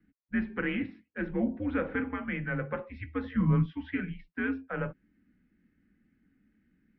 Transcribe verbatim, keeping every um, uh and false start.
Després es va oposar fermament a la participació dels socialistes a la